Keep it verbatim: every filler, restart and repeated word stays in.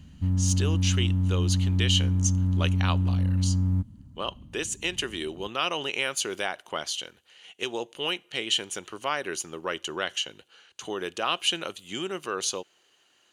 still treat those conditions like outliers? Well, this interview will not only answer that question, it will point patients and providers in the right direction toward adoption of universal